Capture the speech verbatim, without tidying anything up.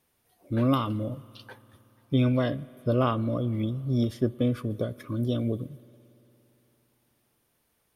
红蜡蟒。另外，紫蜡蟒鱼亦是本属的常见物种。